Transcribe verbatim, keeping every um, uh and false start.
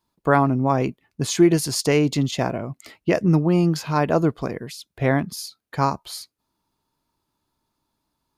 brown and white, the street is a stage in shadow, yet in the wings hide other players, parents, cops.